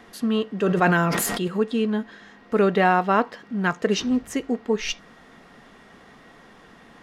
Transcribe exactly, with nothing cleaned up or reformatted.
osmi do dvanácti hodin prodávat na tržnici u pošty.